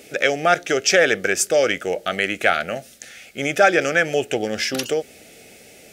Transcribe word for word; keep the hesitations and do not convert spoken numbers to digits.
È un marchio celebre, storico, americano. In Italia non è molto conosciuto.